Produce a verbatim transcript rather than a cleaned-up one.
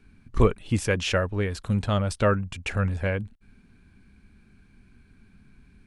Put, he said sharply as Quintana started to turn his head.